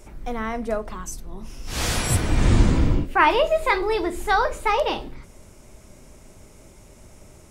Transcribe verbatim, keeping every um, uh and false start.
And I am Joe Castable. Friday's assembly was so exciting.